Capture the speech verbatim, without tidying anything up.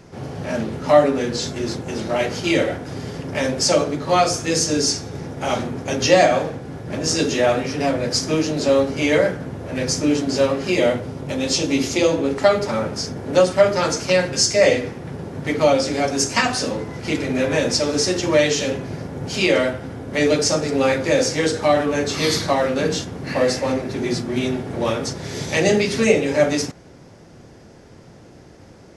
and cartilage is, is right here. And so because this is um, a gel, and this is a gel, you should have an exclusion zone here, an exclusion zone here, and it should be filled with protons. And those protons can't escape because you have this capsule keeping them in. So the situation here may look something like this. Here's cartilage, here's cartilage, corresponding to these green ones. And in between, you have these